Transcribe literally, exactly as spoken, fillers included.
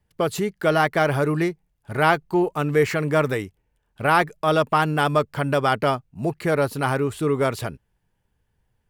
पछि कलाकारहरूले रागको अन्वेषण गर्दै राग अलपान नामक खण्डबाट मुख्य रचनाहरू सुरु गर्छन्।